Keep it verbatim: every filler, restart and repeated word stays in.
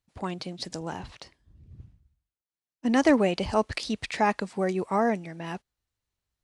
pointing to the left. Another way to help keep track of where you are on your map